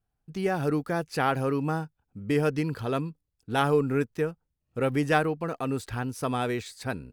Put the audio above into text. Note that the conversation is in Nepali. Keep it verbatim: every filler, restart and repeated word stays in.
दान्तेवाडेका चाडहरूमा बेह दिन खलम, लाहो नृत्य र बीजारोपण अनुष्ठान समावेश छन्।